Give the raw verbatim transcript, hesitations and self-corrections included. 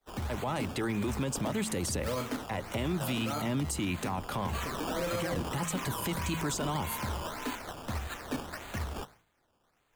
Wide during Movement's Mother's Day sale at M V M T dot com. Again, that's up to fifty percent off.